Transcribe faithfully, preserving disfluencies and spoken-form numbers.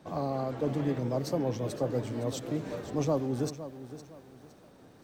A do drugiego marca można składać wnioski, można uzyskać